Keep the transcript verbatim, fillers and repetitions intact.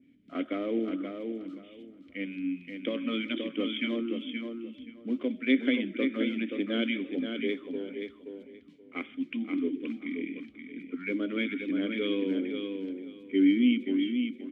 a cada uno, a cada uno en, en torno de una situación muy compleja y en torno de un escenario complejo a futuro, porque el problema no es el escenario que vivimos,